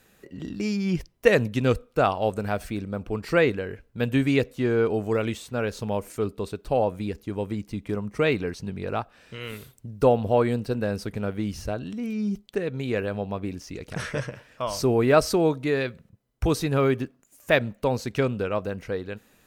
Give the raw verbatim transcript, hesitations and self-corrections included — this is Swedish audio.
liten gnutta av den här filmen på en trailer. Men du vet ju, och våra lyssnare som har följt oss ett tag vet ju vad vi tycker om trailers numera. Mm. De har ju en tendens att kunna visa lite mer än vad man vill se kanske. Ja. Så jag såg eh, på sin höjd femton sekunder av den trailern.